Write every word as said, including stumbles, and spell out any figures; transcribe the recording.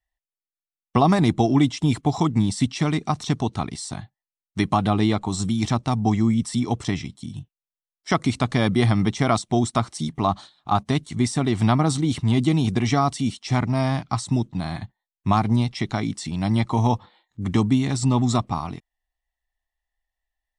Plameny po uličních pochodní syčely a třepotali se. Vypadaly jako zvířata bojující o přežití. Však jich také během večera spousta chcípla a teď visely v namrzlých měděných držácích černé a smutné, marně čekající na někoho, kdo by je znovu zapálil.